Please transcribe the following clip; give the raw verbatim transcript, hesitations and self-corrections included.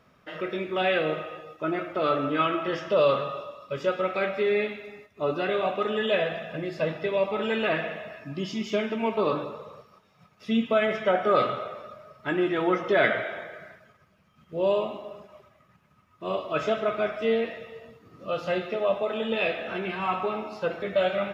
Cutting plier, connector, neon tester अशा प्रकारचे अवजारे वापरलेले आहेत आणि साहित्य वापरलेले आहे। DC shunt motor, three point starter आणि रेवोस्टॅट व अशा प्रकारचे साहित्य वापरलेले आहेत आणि हा आपण सर्किट डायग्राम